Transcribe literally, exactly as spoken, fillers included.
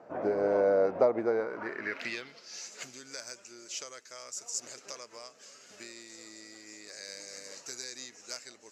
الدار البيضاء للقيم. الحمد لله هذه الشراكه ستسمح للطلبه بتدريب داخل